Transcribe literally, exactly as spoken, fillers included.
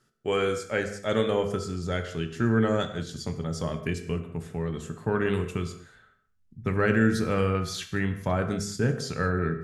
was I I don't know if this is actually true or not. It's just something I saw on Facebook before this recording, which was the writers of Scream five and six are